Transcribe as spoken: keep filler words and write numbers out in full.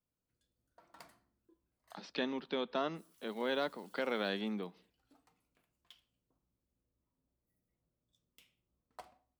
Azken urteotan egoerak okerrera egin du.